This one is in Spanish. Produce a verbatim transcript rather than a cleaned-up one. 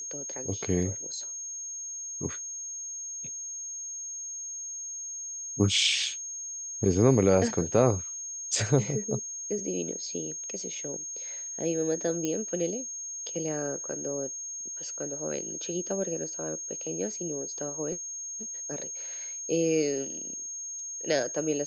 todo Ok. tranquilo, todo hermoso. Uf. Ush, eso no me lo has contado. Es divino, sí, qué sé yo. A mi mamá también, ponele, que la, cuando, pues cuando joven, chiquita porque no estaba pequeña, sino estaba joven, arre, eh, nada, también la